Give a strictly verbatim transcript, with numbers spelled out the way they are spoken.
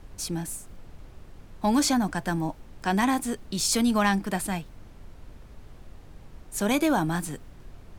します。保護者の方も必ず一緒にご覧ください。それではまず